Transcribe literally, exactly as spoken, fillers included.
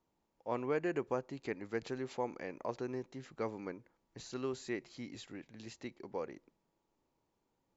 on whether the party can eventually form an alternative government Mister low said he is realistic about IT